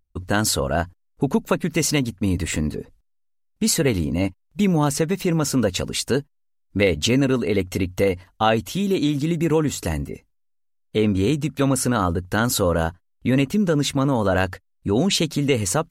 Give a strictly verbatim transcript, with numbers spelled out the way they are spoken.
sonra hukuk fakültesine gitmeyi düşündü. Bir süreliğine bir muhasebe firmasında çalıştı ve General Electric'te I T ile ilgili bir rol üstlendi. M B A diplomasını aldıktan sonra yönetim danışmanı olarak yoğun şekilde hesap